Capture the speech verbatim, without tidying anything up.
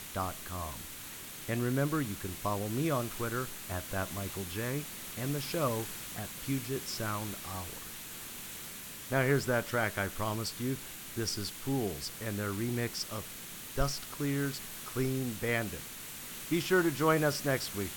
dot com. And remember, you can follow me on Twitter at that Michael J and the show at Puget Sound Hour. Now here's that track I promised you. This is Fools and their remix of Dust Clear's Clean Bandit. Be sure to join us next week